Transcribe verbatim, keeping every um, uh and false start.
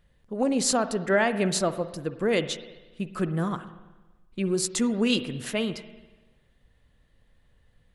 But when he sought to drag himself up to the bridge, he could not. He was too weak and faint.